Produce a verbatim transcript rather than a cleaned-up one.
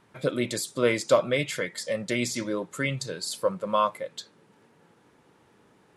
rapidly displace dot matrix and daisy wheel printers from the market.